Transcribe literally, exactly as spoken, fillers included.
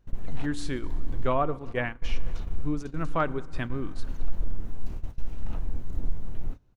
Girsu, the god of Lagash, who is identified with Tammuz.